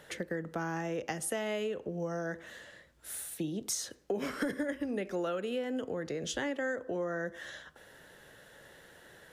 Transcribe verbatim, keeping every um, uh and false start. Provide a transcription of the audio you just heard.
triggered by S A or Feet or Nickelodeon or Dan Schneider or